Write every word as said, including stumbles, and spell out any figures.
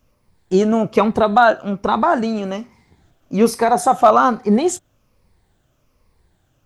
E não quer um, traba um trabalhinho, né? E os caras só falam, e nem